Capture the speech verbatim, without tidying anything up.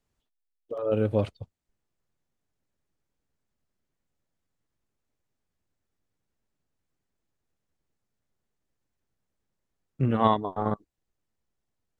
L'aeroporto. No, ma